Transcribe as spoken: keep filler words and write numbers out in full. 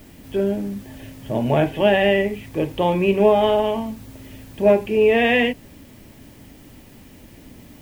sont moins fraîches que ton minois, toi qui es